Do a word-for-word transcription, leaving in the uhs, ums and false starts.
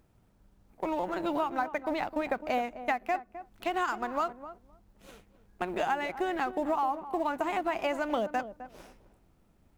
กูรู้ว่ามันคือความรักแต่กูอยากคุยกับเออยากแค่แค่ถามมันว่ามันเกิดอะไรขึ้นอ่ะกูพร้อมกูพร้อมจะให้อภัยเอเสมอแต่